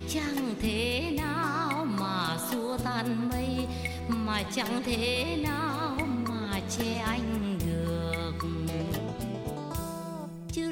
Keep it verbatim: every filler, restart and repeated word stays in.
Chẳng thể nào mà xua tan mây, mà chẳng thể nào mà che anh được.